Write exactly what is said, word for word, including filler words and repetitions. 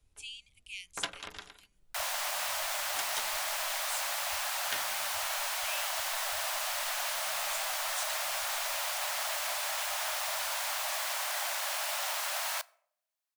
against the